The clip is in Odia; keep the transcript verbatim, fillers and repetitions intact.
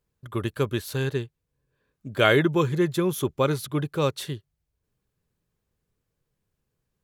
ଗୁଡ଼ିକ ବିଷୟରେ ଗାଇଡ୍ ବହିରେ ଯେଉଁ ସୁପାରିଶଗୁଡ଼ିକ ଅଛି